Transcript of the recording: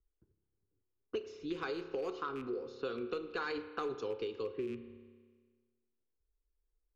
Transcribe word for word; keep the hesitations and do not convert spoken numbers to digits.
的士喺火炭和尚敦街兜咗幾個圈